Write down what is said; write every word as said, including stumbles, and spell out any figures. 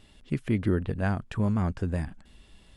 He figured it out to amount to that.